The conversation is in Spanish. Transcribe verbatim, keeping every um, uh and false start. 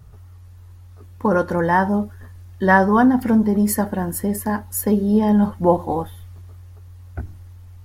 Por otro lado, la aduana fronteriza francesa seguía en los Vosgos.